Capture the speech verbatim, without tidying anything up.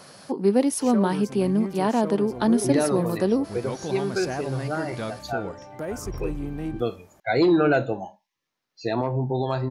ವಿವರಿಸುವ ಮಾಹಿತಿಯನ್ನು ಯಾರಾದರೂ ಅನುಸರಿಸುವ ಮೊದಲು Caín no la tomó. Seamos un poco más